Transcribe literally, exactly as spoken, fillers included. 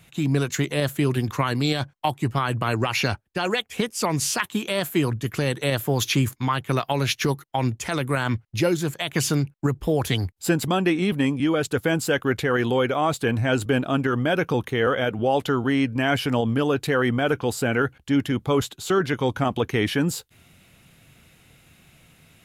key military airfield in Crimea, occupied by Russia. Direct hits on Saki airfield, declared Air Force Chief Mykola Oleszczuk on Telegram. Joseph Eckerson reporting. Since Monday evening, U S Defense Secretary Lloyd Austin has been under medical care at Walter Reed National Military Medical Center due to post-surgical complications.